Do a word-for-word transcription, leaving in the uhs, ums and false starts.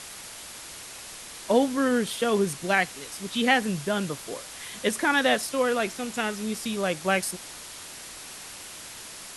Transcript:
overshow his blackness, which he hasn't done before. It's kind of that story, like sometimes when you see like black